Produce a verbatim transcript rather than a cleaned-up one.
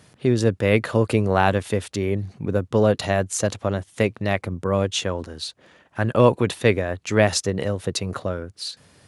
He was a big, hulking lad of fifteen, with a bullet head set upon a thick neck and broad shoulders, an awkward figure dressed in ill-fitting clothes.